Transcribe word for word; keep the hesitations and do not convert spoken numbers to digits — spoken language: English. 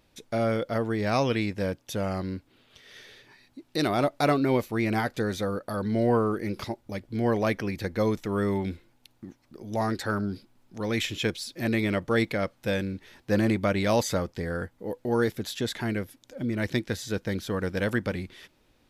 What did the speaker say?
a, a reality that, um, you know, I don't, I don't know if reenactors are, are more in, like more likely to go through long-term relationships ending in a breakup than, than anybody else out there, or, or if it's just kind of, I mean, I think this is a thing sort of that everybody